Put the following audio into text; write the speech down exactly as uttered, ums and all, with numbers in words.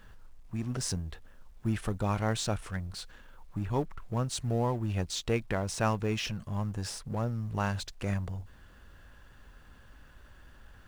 We listened. We forgot our sufferings. We hoped once more we had staked our salvation on this one last gamble.